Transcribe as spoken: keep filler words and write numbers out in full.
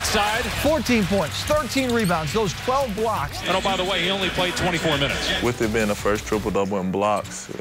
Side. fourteen points, thirteen rebounds, those twelve blocks. And oh, by the way, he only played twenty-four minutes. With it being the first triple-double in blocks,